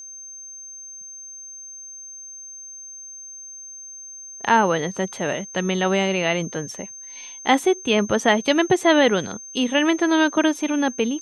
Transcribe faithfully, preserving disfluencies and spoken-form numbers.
Ah, bueno, está chévere. También lo voy a agregar entonces. Hace tiempo, ¿sabes? Yo me empecé a ver uno y realmente no me acuerdo si era una película